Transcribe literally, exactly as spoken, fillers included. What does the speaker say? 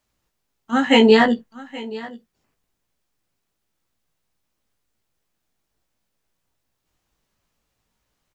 Ah, genial. Ah, genial.